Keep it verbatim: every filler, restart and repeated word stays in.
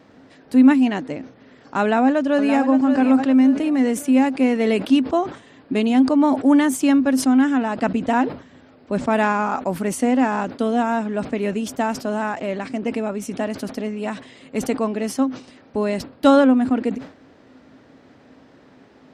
Tú imagínate, hablaba el otro día con Juan Carlos Clemente y me decía que del equipo venían como unas cien personas a la capital, pues para ofrecer a todos los periodistas, toda eh, la gente que va a visitar estos tres días este congreso, pues todo lo mejor que